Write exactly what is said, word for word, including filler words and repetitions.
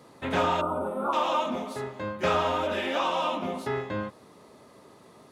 Gadeamus, Gadeamus.